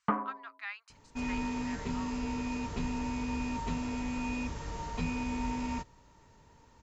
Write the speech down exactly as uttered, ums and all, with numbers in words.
I'm not going to entertain you very long.